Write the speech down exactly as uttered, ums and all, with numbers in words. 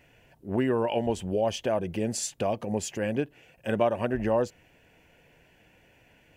We were almost washed out again, stuck, almost stranded, and about one hundred yards.